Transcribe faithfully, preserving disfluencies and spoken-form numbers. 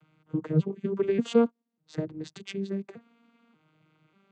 Who cares what you believe, sir? Said Mister Cheesacre.